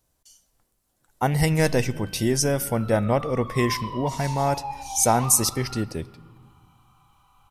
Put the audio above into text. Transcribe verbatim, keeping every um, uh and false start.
Anhänger der Hypothese von der nordeuropäischen Urheimat sahen sich bestätigt.